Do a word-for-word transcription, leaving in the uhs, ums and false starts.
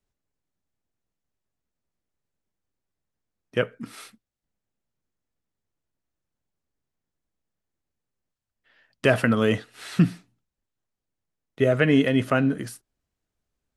Yep. Definitely. Do you have any any fun?